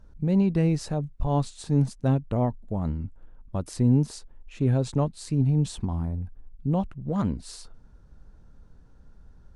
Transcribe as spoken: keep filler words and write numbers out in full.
Many days have passed since that dark one, but since she has not seen him smile, not once.